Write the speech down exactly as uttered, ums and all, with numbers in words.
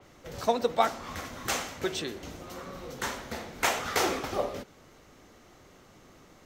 카운트 빡. 그렇지.